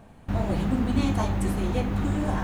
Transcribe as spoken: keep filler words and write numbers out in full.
โอ้ยถ้ามึงไม่แน่ใจมึงจะเสียเย็นเพื่อ